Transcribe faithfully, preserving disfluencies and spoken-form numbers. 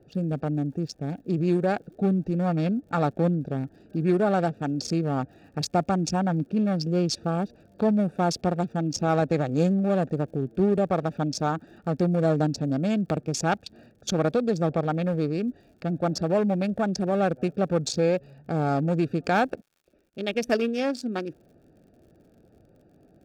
independentista i viure contínuament a la contra, i viure a la defensiva, estar pensant en quines lleis fas, com ho fas per defensar la teva llengua, la teva cultura, per defensar el teu model d'ensenyament, perquè saps, sobretot des del Parlament ho vivim, que en qualsevol moment, qualsevol article pot ser eh, modificat. En aquesta línia és